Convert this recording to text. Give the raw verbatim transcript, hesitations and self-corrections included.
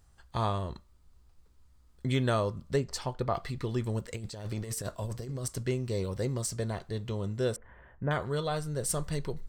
Um, you know, they talked about people leaving with H I V. They said, oh, they must have been gay or they must have been out there doing this, not realizing that some people